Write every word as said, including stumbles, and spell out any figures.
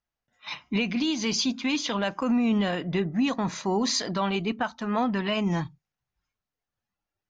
L'église est située sur la commune de Buironfosse, dans le département de l'Aisne.